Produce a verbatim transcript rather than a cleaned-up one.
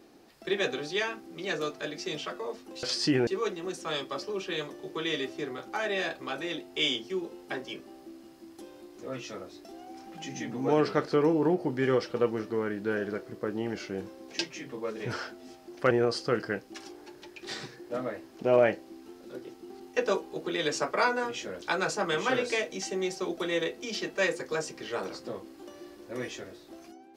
Привет, друзья! Меня зовут Алексей Иншаков. Сегодня мы с вами послушаем укулеле фирмы Aria, модель эй ю один. Давай еще раз. Чуть-чуть пободрее. Можешь как-то ру руку берешь, когда будешь говорить, да, или так приподнимешь и... Чуть-чуть пободрее. Не настолько. Давай. Давай. Окей. Это укулеле сопрано. Еще раз. Она самая еще маленькая раз. из семейства укулеле и считается классикой жанра. Стоп. Давай еще раз.